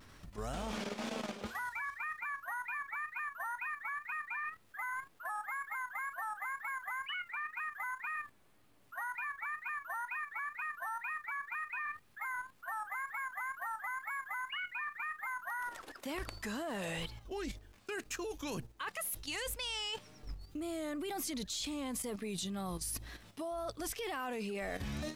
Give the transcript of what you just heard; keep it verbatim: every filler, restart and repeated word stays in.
Bruh. They're good. Oi, they're too good. Excuse me. Man, we don't stand a chance at regionals. But let's get out of here.